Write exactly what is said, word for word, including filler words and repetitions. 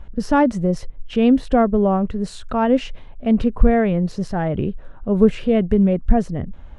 Besides this, James Starr belonged to the Scottish Antiquarian Society, of which he had been made president.